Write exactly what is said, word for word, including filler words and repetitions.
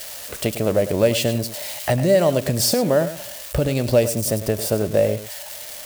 particular regulations. And then on the consumer, putting in place incentives so that they